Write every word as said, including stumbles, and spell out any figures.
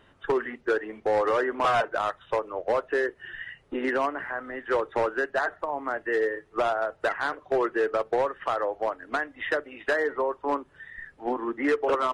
تولید داریم. بارای ما از اقصا نقاط ایران همه جا تازه دست آمده و به هم خورده و بار فراوانه. من دیشب هجده هزار تن ورودی بارم